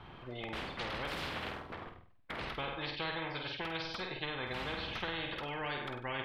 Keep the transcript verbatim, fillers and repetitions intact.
the units for it. But these dragons are just going to sit here, they're going to be able to trade alright with right